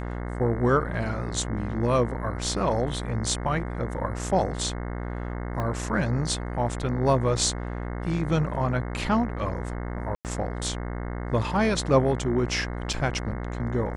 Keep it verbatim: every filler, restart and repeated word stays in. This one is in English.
For whereas we love ourselves in spite of our faults, our friends often love us even on account of our faults, the highest level to which attachment can go.